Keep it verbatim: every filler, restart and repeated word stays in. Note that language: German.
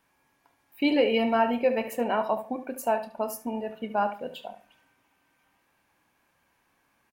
Viele Ehemalige wechseln auch auf gut bezahlte Posten in der Privatwirtschaft.